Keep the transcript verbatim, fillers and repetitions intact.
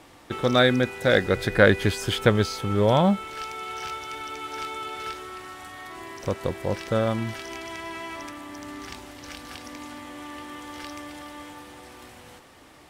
Wykonajmy tego, czekajcie, coś tam jeszcze było? To to potem.